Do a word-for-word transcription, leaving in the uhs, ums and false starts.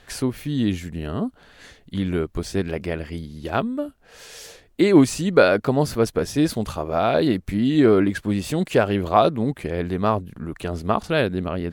Sophie et Julien. Il possède la galerie Yam. Et aussi, bah, comment ça va se passer, son travail, et puis euh, l'exposition qui arrivera, donc elle démarre le quinze mars, là, elle a démarré il y a